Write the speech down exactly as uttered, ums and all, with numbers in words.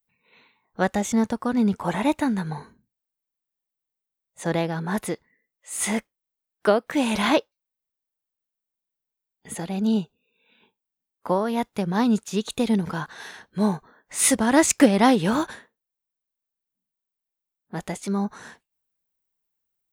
私のところに来られたんだもん。それがまず、すっごく偉い。それに、こうやって毎日生きてるのが、もう素晴らしく偉いよ。私も、